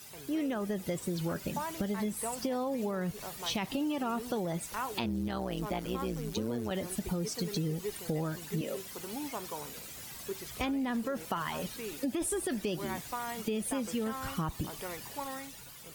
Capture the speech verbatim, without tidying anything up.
You know that this is working, but it is still worth checking it off the list and knowing that it is doing what it's supposed to do for you. And number five, this is a biggie. This is your copy.